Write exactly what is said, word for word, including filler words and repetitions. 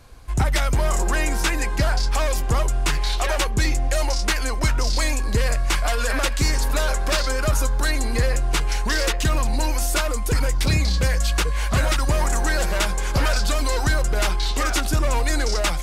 I got more rings than you got hoes, bro. I got my beat and my Bentley with the wing, yeah. I let my kids fly private up Supreme, yeah. Real killers move aside them, take that clean batch. I want the one with the real hair. I'm out the jungle real bad. Put a chinchilla on anywhere.